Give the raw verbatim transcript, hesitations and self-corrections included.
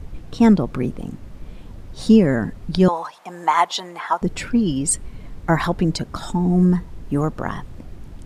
candle breathing. Here, you'll imagine how the trees are helping to calm your breath.